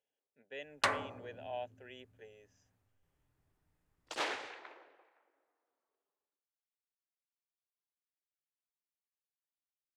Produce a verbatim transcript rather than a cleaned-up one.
Bin green with R three, please.